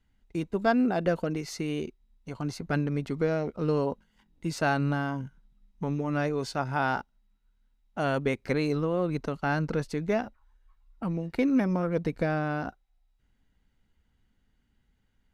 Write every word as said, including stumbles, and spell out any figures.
Itu kan ada kondisi ya kondisi pandemi juga, lo di sana memulai usaha uh, bakery lo gitu kan. Terus juga uh, mungkin memang ketika